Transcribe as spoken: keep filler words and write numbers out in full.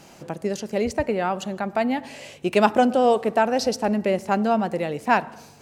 El Partido Socialista, que llevábamos en campaña y que más pronto que tarde se están empezando a materializar.